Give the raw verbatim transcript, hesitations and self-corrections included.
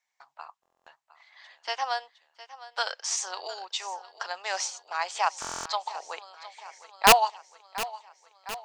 所以他们的食物就可能没有马来西亚重口味。然后我，然后我，然后我。